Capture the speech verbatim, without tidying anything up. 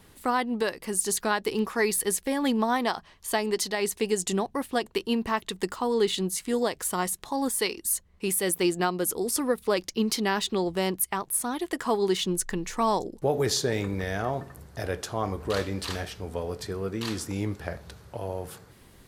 Frydenberg has described the increase as fairly minor, saying that today's figures do not reflect the impact of the coalition's fuel excise policies. He says these numbers also reflect international events outside of the coalition's control. What we're seeing now, at a time of great international volatility, is the impact of